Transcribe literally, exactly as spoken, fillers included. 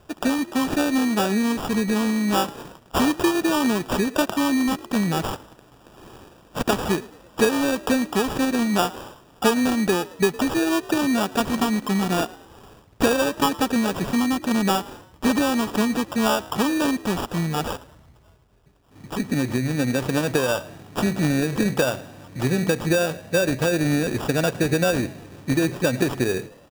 全厚生年が運営する病院は救急医療の中核を担っています。しかし、ジェイエー 県厚生連は今年度ろくじゅうおくえんの赤字が見込まれ、経営改革が進まなければ医療の存続は困難としています。地域の住民の皆様方や地域に根付いた自分たちがやはり頼りにしていかなくちゃいけない医療機関として